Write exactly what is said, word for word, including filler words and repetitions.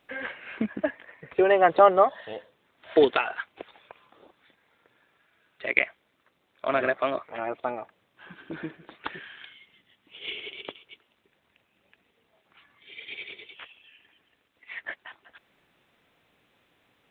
Si un enganchón, ¿no? Sí. Putada. Cheque. ¿O no querés pongo? A ver, pongo.